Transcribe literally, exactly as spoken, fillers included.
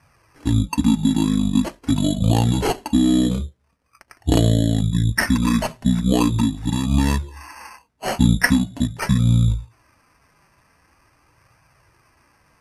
încrederea investorilor, mai ales că din ce ne-ai spus mai devreme sunt cel puțin